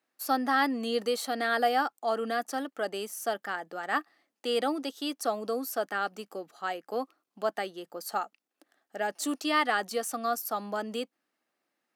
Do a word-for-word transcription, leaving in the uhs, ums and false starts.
अनुसन्धान निर्देशनालय, अरुणाचल प्रदेश सरकारद्वारा तेह्रौँदेखि चौधौँ शताब्दीको भएको बताइएको छ र चुटिया राज्यसँग सम्बन्धित